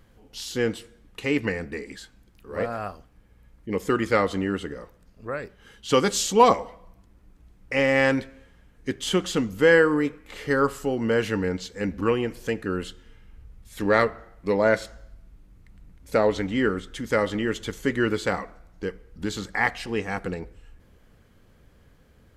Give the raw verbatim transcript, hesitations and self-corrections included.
since caveman days, right? Wow. You know, thirty thousand years ago. Right. So that's slow. And it took some very careful measurements and brilliant thinkers throughout the last thousand years, two thousand years, to figure this out, that this is actually happening.